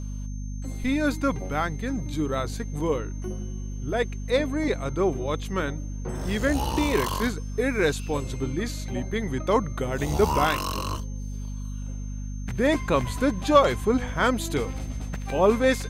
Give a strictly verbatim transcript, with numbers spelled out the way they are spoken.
Here's the bank in Jurassic World. Like every other watchman, even T-Rex is irresponsibly sleeping without guarding the bank. There comes the joyful hamster, always